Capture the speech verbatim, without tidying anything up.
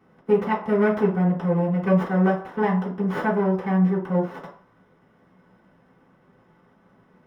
The attack directed by Napoleon against our left flank had been several times repulsed.